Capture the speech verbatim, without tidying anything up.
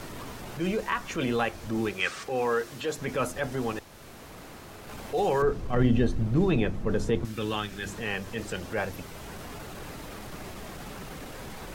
Do you actually like doing it, or just because everyone is? Or are you just doing it for the sake of belongingness and instant gratification?